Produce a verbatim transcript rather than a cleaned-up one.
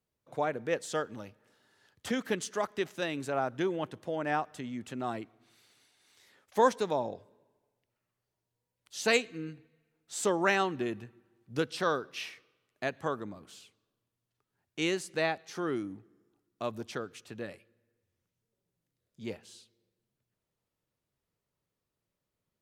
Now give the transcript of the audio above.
quite a bit, certainly. Two constructive things that I do want to point out to you tonight. First of all, Satan surrounded the church at Pergamos. Is that true of the church today? Yes.